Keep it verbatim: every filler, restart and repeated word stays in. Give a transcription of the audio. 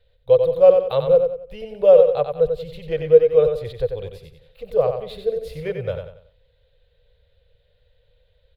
গতকাল আমরা তিনবার আপনার চিঠি ডেলিভারি করার চেষ্টা করেছি, কিন্তু আপনি সেখানে ছিলেন না।